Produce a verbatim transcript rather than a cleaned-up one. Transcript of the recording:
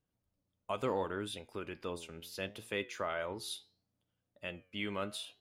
Other orders included those from Santa Fe Trails and Beaumont,